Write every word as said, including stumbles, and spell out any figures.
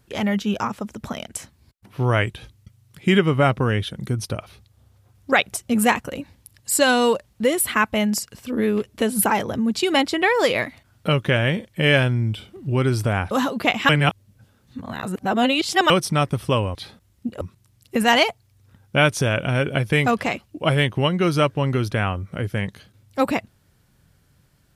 energy off of the plant. Right. Heat of evaporation. Good stuff. Right. Exactly. So this happens through the xylem, which you mentioned earlier. Okay. And what is that? Okay. How- no, it's not the phloem. Is that it? That's it. I, I think. Okay. I think one goes up, one goes down, I think. Okay.